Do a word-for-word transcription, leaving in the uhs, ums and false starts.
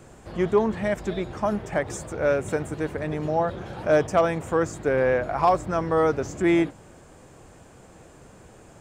You don't have to be context uh, sensitive anymore, uh, telling first the house number, the street.